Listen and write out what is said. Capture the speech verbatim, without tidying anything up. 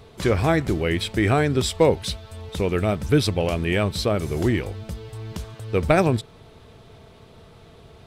to hide the weights behind the spokes so they're not visible on the outside of the wheel. The balance